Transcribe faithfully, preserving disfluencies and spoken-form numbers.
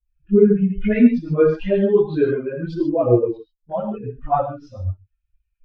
It would have been plain to the most casual observer that Mister Waller was fond of private song.